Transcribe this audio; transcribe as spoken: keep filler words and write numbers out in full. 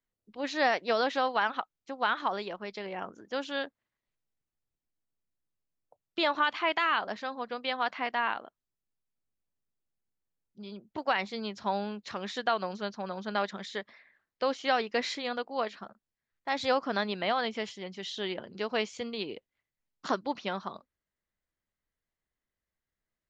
不是，有的时候玩好就玩好了也会这个样子，就是变化太大了，生活中变化太大了。你不管是你从城市到农村，从农村到城市，都需要一个适应的过程。但是有可能你没有那些时间去适应，你就会心里很不平衡。